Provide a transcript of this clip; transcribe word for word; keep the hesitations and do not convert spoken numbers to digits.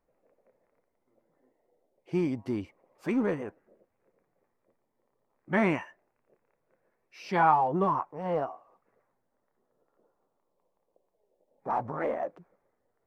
He defeated man shall not live by bread